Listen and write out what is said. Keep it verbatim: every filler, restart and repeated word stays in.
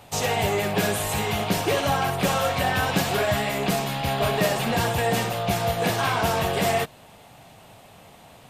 Shame to see your life go down the drain, but there's nothing that I can